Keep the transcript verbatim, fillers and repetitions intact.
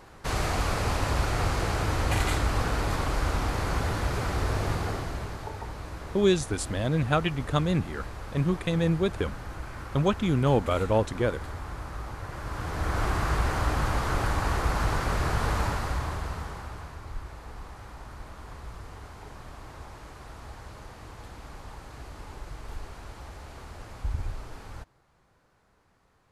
Who is this man, and how did he come in here? And who came in with him? And what do you know about it altogether?